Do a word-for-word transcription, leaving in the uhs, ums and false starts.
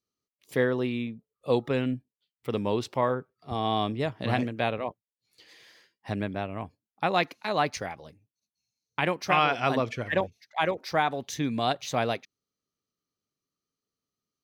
fairly open for the most part. Um, yeah, it right. hadn't been bad at all. Hadn't been bad at all. I like I like traveling. I don't travel. Uh, I love traveling. I don't I don't travel too much, so I like